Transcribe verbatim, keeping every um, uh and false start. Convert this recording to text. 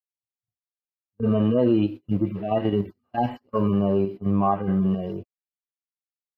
The Manili can be divided into classical Manili and modern Manili.